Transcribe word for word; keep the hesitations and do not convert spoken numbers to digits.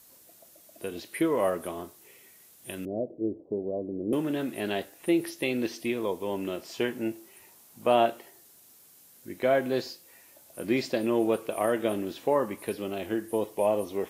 that is pure argon, and that is for welding aluminum, and I think stainless steel, although I'm not certain. But regardless, at least I know what the argon was for, because when I heard both bottles were